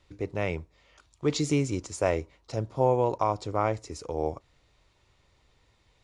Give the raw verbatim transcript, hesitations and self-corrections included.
stupid name. Which is easier to say, temporal arteritis or